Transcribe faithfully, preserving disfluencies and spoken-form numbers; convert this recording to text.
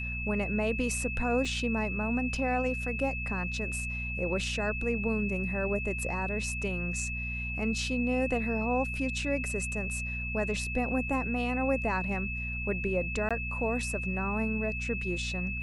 When it may be supposed she might momentarily forget conscience, it was sharply wounding her with its adder stings, and she knew that her whole future existence, whether spent with that man or without him, would be a dark course of gnawing retribution.